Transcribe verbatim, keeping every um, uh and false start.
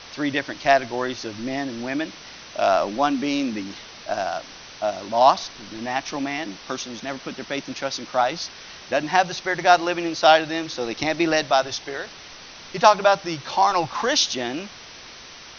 three different categories of men and women. Uh, one being the uh, uh, lost, the natural man, person who's never put their faith and trust in Christ, doesn't have the Spirit of God living inside of them, so they can't be led by the Spirit. He talked about the carnal Christian,